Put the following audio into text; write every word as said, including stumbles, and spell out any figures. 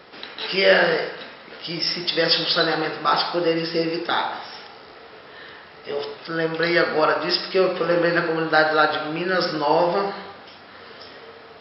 que, é, que se tivesse um saneamento básico poderiam ser evitadas. Eu lembrei agora disso porque eu lembrei da comunidade lá de Minas Nova,